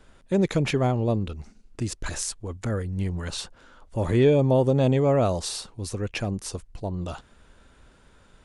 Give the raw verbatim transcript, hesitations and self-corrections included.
In the country round London, these pests were very numerous, for here more than anywhere else was there a chance of plunder.